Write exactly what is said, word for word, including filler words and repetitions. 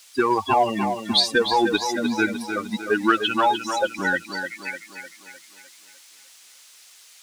still home to several descendants of the original settlers.